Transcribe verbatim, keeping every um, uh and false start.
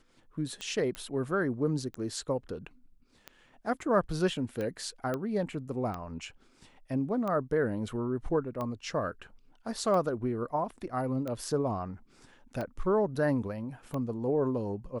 whose shapes were very whimsically sculpted. After our position fix, I re-entered the lounge, and when our bearings were reported on the chart, I saw that we were off the island of Ceylon, that pearl dangling from the lower lobe of